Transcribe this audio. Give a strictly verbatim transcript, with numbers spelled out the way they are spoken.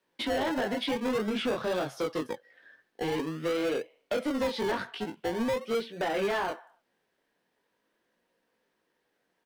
שלהם, ועדיף שיתנו למישהו אחר לעשות את זה. ועצם זה שלך, כי באמת יש בעיה